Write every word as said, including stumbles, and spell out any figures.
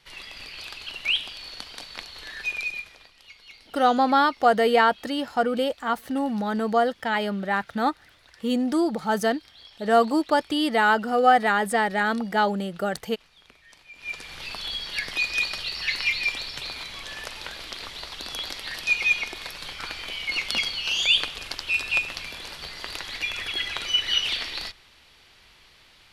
क्रममा पदयात्रीहरूले आफ्नो मनोबल कायम राख्न हिन्दु भजन रघुपति राघव राजा राम गाउने गर्थे।